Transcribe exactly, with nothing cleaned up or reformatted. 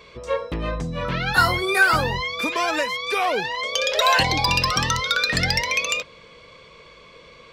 Oh no! Come on, let's go! Run!